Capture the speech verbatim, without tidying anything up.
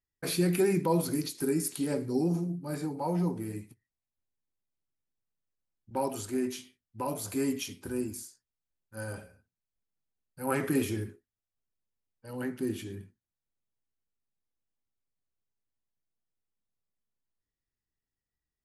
Achei aquele Baldur's Gate três que é novo, mas eu mal joguei. Baldur's Gate, Baldur's Gate três. É, é um R P G. É um R P G.